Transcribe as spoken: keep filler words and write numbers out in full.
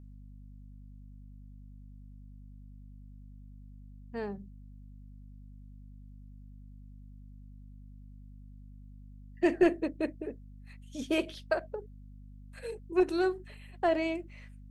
हाँ। ये क्या मतलब? अरे